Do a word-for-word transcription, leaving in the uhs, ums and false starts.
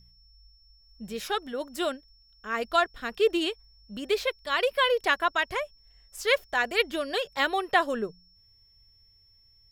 যেসব লোকজন আয়কর ফাঁকি দিয়ে বিদেশে কাঁড়ি কাঁড়ি টাকা পাঠায়, স্রেফ তাদের জন্যই এমনটা হল!